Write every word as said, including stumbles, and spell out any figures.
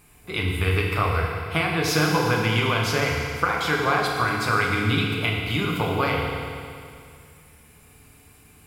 In vivid color, hand-assembled in the U S A, fracture glass prints are a unique and beautiful way